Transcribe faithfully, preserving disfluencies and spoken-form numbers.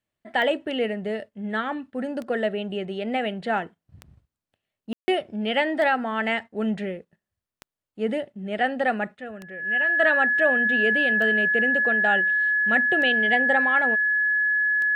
இந்த தலைப்பிலிருந்து நாம் புரிந்து கொள்ள வேண்டியது என்னவென்றால், எது நிரந்தரமான ஒன்று, எது நிரந்தரமற்ற ஒன்று. நிரந்தரமற்ற ஒன்று எது என்பதனை தெரிந்து கொண்டால் மட்டுமே நிரந்தரமான